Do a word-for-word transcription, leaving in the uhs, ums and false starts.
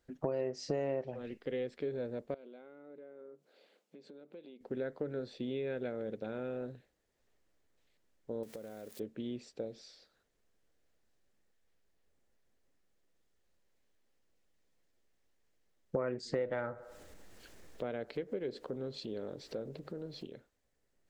Puede ser. ¿Cuál crees que es esa palabra? Es una película conocida, la verdad, como para darte pistas. ¿Cuál será? ¿Para qué? Pero es conocida, bastante conocida.